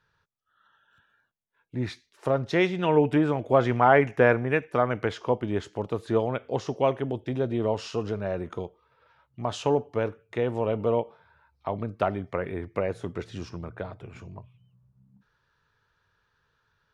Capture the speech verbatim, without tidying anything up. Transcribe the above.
Gli francesi non lo utilizzano quasi mai il termine, tranne per scopi di esportazione o su qualche bottiglia di rosso generico, ma solo perché vorrebbero aumentare il, pre- il prezzo, il prestigio sul mercato, insomma.